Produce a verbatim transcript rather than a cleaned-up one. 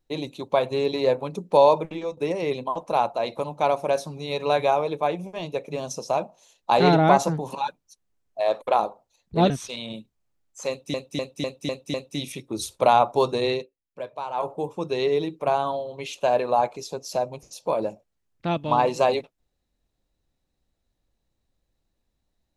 Ele, que o pai dele é muito pobre e odeia ele, maltrata. Aí quando o cara oferece um dinheiro legal, ele vai e vende a criança, sabe? Aí ele passa Caraca, por vários, é bravo. Ele olha, sim, cienti- cienti- científicos para poder preparar o corpo dele para um mistério lá que isso é muito spoiler. tá bom. Mas aí